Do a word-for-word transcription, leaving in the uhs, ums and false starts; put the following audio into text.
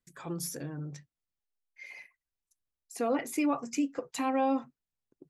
concerned. So let's see what the Teacup Tarot